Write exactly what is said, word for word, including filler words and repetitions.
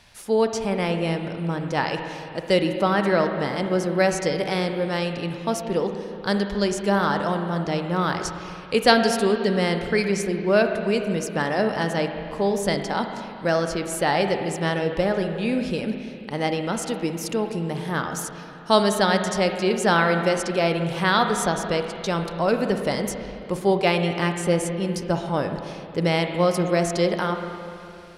four ten a m Monday, a thirty-five-year-old man was arrested and remained in hospital under police guard on Monday night. It's understood the man previously worked with Miss Mano as a call centre. Relatives say that Miss Mano barely knew him and that he must have been stalking the house. Homicide detectives are investigating how the suspect jumped over the fence before gaining access into the home. The man was arrested after